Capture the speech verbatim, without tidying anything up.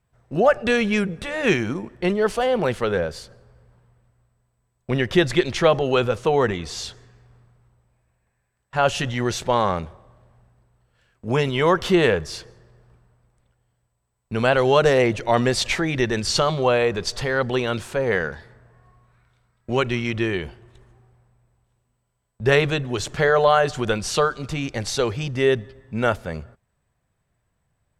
What do you do in your family for this? When your kids get in trouble with authorities, how should you respond? When your kids, no matter what age, are mistreated in some way that's terribly unfair, what do you do? David was paralyzed with uncertainty, and so he did nothing.